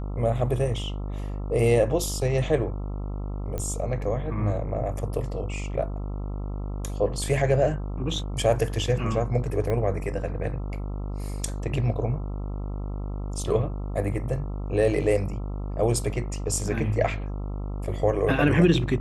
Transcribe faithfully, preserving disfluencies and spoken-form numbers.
ما حبيتهاش. هي بص هي حلوة، بس انا كواحد ما امم ما فضلتهاش، لا خالص. في حاجة بقى بص. مش عارف ده اكتشاف، مش اه. عارف ممكن تبقى تعمله بعد كده، خلي بالك. تجيب مكرونة تسلقها عادي جدا، اللي هي الأقلام دي، أو سباكيتي، بس ايوه، سباكيتي أحلى في الحوار اللي أقولك انا عليه بحب ده. الاسباجيتي.